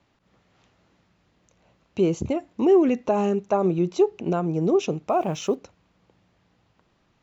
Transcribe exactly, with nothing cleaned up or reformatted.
песня мы улетаем там youtube нам не нужен парашют